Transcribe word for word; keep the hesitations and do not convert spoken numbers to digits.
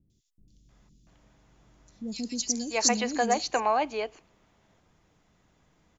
Я хочу сказать, Я что хочу сказать, молодец. что молодец.